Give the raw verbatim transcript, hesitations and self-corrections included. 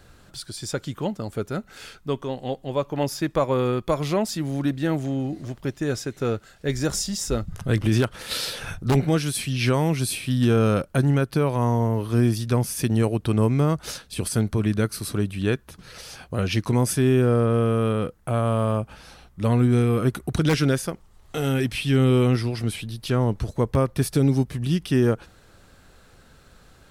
parce que c'est ça qui compte en fait. Hein. Donc on, on va commencer par, euh, par Jean, si vous voulez bien vous, vous prêter à cet euh, exercice. Avec plaisir. Donc moi je suis Jean, je suis euh, animateur en résidence senior autonome sur Saint-Paul-et-Dax au Soleil du Yette. Voilà, j'ai commencé euh, à, dans le, avec, auprès de la jeunesse euh, et puis euh, un jour je me suis dit tiens pourquoi pas tester un nouveau public et